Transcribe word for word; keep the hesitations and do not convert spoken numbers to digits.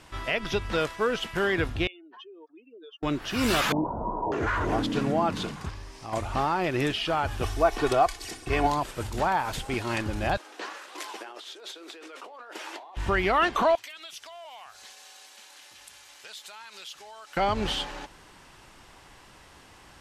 exit the first period of game two, leading this one two nothing. Austin Watson out high, and his shot deflected up, came off the glass behind the net. Now Sissons in the corner, off for Yarncroke, and the score. This time the score comes